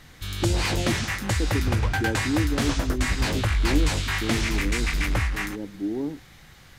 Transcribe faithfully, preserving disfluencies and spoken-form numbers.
Tem a praia de Pipa também, que é duas horas e meia de uma pessoa, que tem uma mirante, uma família boa.